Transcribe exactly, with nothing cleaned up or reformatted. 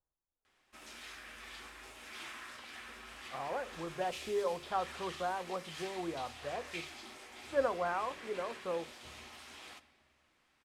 Alright, we're back here on Couch Coach Live. Once again, we are back. It's been a while, you know, so